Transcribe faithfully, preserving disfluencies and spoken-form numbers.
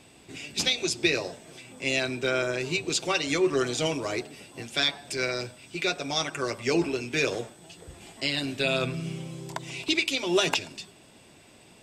His name was Bill, and uh, he was quite a yodeler in his own right. In fact, uh, he got the moniker of Yodelin' Bill, and um, he became a legend.